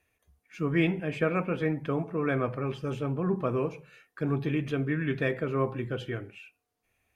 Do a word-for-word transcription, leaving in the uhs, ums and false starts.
Sovint això representa un problema per als desenvolupadors que n'utilitzen biblioteques o aplicacions.